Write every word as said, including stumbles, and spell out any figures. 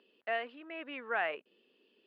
Uh, he may be right.